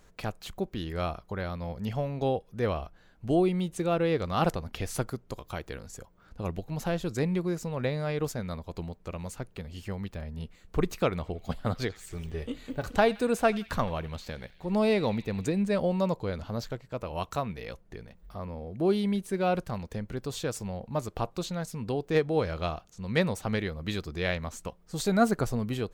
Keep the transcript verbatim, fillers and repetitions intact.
キャッチコピーがこれあの日本語ではボーイミーツガール映画の新たな傑作とか書いてるんですよ。だから僕も最初全力でその恋愛路線なのかと思ったら、まあ、さっきの批評みたいにポリティカルな方向に話が進んでなんかタイトル詐欺感はありましたよね。この映画を見ても全然女の子への話しかけ方が分かんねえよっていうね。あのボーイミーツガールタンのテンプレとしてはそのまずパッとしないその童貞坊やがその目の覚めるような美女と出会いますと。そしてなぜかその美女